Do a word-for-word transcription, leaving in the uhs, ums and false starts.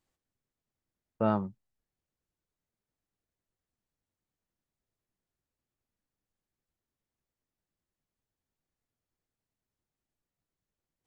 فاهم.